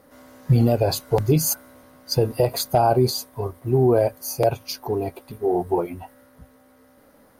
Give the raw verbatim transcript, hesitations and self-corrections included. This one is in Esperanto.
Mi ne respondis, sed ekstaris por plue serĉkolekti ovojn.